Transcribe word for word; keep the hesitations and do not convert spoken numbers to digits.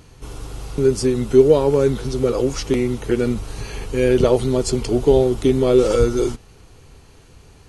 Wenn Sie im Büro arbeiten, können Sie mal aufstehen, können äh, laufen mal zum Drucker, gehen mal... Äh,